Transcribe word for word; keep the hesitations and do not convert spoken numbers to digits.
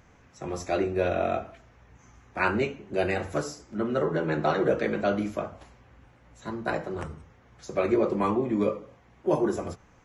sama sekali nggak panik, nggak nervous, bener-bener udah mentalnya udah kayak mental diva, santai, tenang. Apalagi waktu manggung juga, wah udah sama